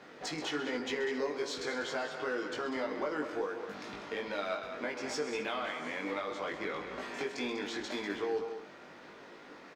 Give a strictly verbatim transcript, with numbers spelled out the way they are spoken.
teacher named Jerry Logus, tenor sax player, that turned me on the Weather Report in uh, nineteen seventy-nine, man, when I was like, you know, fifteen or sixteen years old.